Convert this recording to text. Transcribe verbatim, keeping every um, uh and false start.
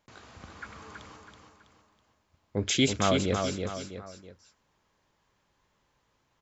Учись, молодец.